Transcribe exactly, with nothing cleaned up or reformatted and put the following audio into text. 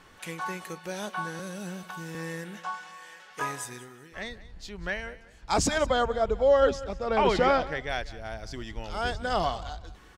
Can't think about nothing. Is it real? Ain't you married? I said if I ever got divorced, I thought I had oh, a shot. Okay, got you. I, I see where you're going with I, this. No. I,